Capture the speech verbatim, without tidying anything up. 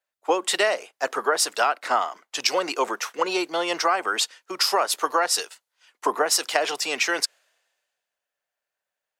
Quote today at Progressive dot com to join the over twenty-eight million drivers who trust Progressive. Progressive Casualty Insurance